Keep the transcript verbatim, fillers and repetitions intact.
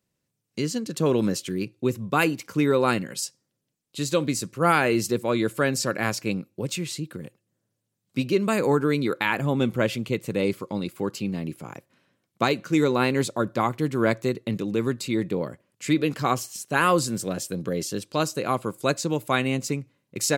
isn't a total mystery with Bite clear aligners. Just don't be surprised if all your friends start asking, what's your secret? Begin by ordering your at-home impression kit today for only fourteen ninety-five. Bite clear aligners are doctor-directed and delivered to your door. Treatment costs thousands less than braces, plus they offer flexible financing, accept